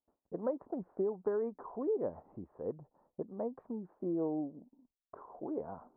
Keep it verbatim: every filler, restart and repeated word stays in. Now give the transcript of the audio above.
"It makes me feel very queer," he said. "It makes me feel queer."